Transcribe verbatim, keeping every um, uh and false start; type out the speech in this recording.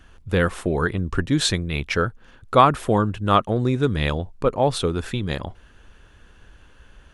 Therefore, in producing nature, God formed not only the male but also the female.